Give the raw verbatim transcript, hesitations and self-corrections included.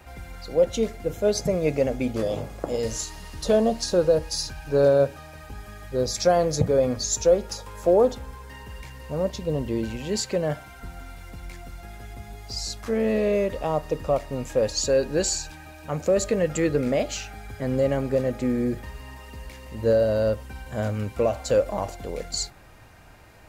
So what you, the first thing you're going to be doing is turn it so that the, the strands are going straight forward. And what you're going to do is you're just going to spread out the cotton first. So this, I'm first going to do the mesh, and then I'm going to do the um, blotto afterwards.